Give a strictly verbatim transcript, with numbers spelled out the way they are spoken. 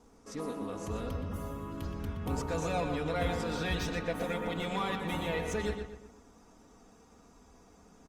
Сделай глаза. Он сказал, мне нравятся женщины, которые понимают меня и ценят...